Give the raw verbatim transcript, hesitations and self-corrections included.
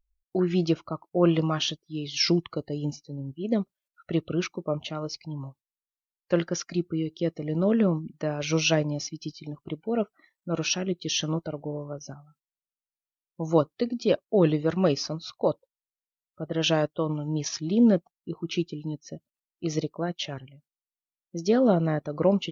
Увидев, как Олли машет ей с жутко таинственным видом, в припрыжку помчалась к нему. Только скрип ее кета линолеум да жужжание осветительных приборов нарушали тишину торгового зала. «Вот ты где, Оливер Мейсон Скотт!» Подражая тону мисс Линнет, их учительницы, изрекла Чарли. Сделала она это громче,